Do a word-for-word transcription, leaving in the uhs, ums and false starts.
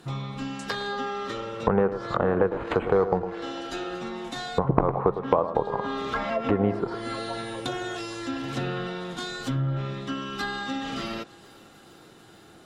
Und jetzt eine letzte Zerstörung. Noch ein paar kurze Bars raushauen. Genieß es.